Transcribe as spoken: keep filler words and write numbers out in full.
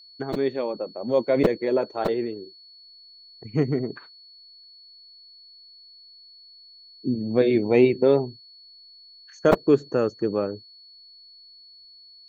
हमेशा होता था, वो कभी अकेला था ही नहीं। वही वही तो, सब कुछ था उसके पास।